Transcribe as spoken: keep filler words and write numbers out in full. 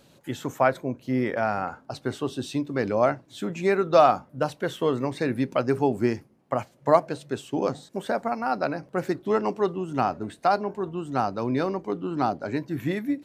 Isso faz com que ah, as pessoas se sintam melhor. Se o dinheiro da, das pessoas não servir para devolver para as próprias pessoas, não serve para nada, né? A prefeitura não produz nada, o Estado não produz nada, a União não produz nada. A gente vive